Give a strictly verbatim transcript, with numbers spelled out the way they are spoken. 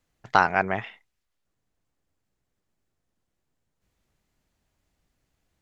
ต่างกันไหม